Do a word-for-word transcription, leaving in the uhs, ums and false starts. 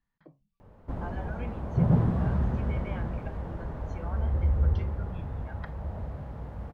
Alla loro iniziativa si deve anche la fondazione del progetto Minia.